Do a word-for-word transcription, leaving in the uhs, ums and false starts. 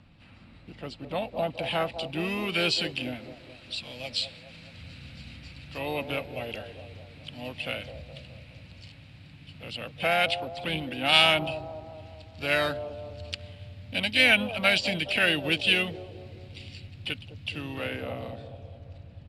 because we don't want to have to do this again. So let's go a bit wider. Okay. There's our patch. We're clean beyond there. And again, a nice thing to carry with you. Get to a uh,